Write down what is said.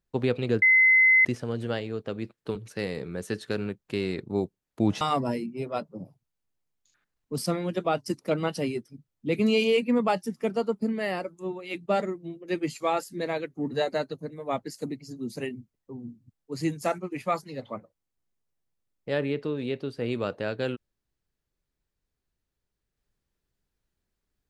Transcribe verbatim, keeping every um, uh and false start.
को भी अपनी गलती समझ में आई हो तभी तुमसे मैसेज करके वो पूछ। हाँ भाई, ये बात तो है। उस समय मुझे बातचीत करना चाहिए थी, लेकिन ये ये है कि मैं बातचीत करता तो फिर मैं यार, वो एक बार मुझे विश्वास मेरा अगर टूट जाता है तो फिर मैं वापस कभी किसी दूसरे तो उसी इंसान पर विश्वास नहीं कर पाता। यार ये तो ये तो सही बात है। अगर